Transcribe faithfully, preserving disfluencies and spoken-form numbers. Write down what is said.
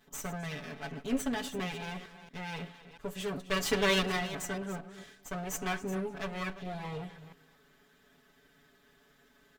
som øh, var den internationale øh, professionsbachelor i ernæring og sundhed, som vist nok nu er ved at blive